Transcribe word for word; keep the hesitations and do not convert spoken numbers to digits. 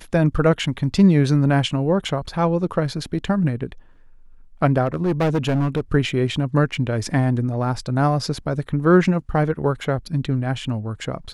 If then production continues in the national workshops, how will the crisis be terminated? Undoubtedly by the general depreciation of merchandise and, in the last analysis, by the conversion of private workshops into national workshops.